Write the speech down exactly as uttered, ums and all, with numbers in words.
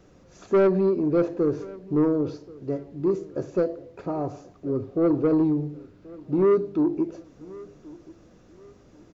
Savvy investors knows that this asset class will hold value due to its